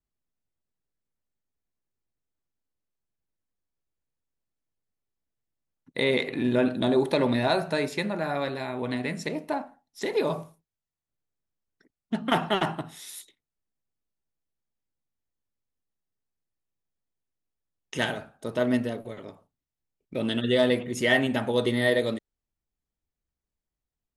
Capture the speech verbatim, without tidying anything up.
Eh, ¿lo- ¿no le gusta la humedad? ¿Está diciendo la, la bonaerense esta? ¿Serio? Claro, totalmente de acuerdo. Donde no llega electricidad ni tampoco tiene aire acondicionado.